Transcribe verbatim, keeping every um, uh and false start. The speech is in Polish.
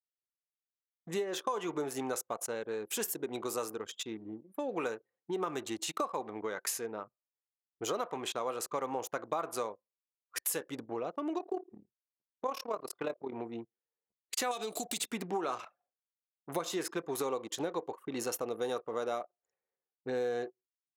Wiesz, chodziłbym z nim na spacery, wszyscy by mi go zazdrościli. W ogóle nie mamy dzieci, kochałbym go jak syna. Żona pomyślała, że skoro mąż tak bardzo chce pitbulla, to mu go kupi. Poszła do sklepu i mówi: chciałabym kupić pitbulla. Właściciel sklepu zoologicznego po chwili zastanowienia odpowiada: yy,